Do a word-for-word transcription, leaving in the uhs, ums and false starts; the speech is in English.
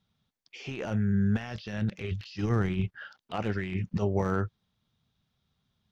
He imagined a jewelry lottery the were